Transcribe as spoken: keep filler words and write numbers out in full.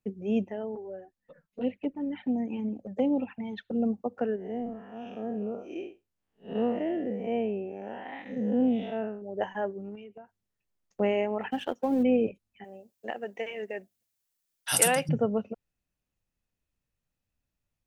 جديدة و- وغير كده ان احنا يعني ازاي ما روحناش، كل ما افكر ازاي ودهب ونويبع وما رحناش اسوان ليه، يعني لا بتضايق بجد. ايه هتبقى رأيك تظبط لنا؟